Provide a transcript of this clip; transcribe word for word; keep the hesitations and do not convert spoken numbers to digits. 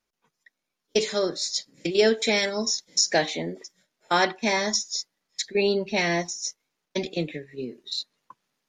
It hosts video channels, discussions, podcasts, screencasts, and interviews.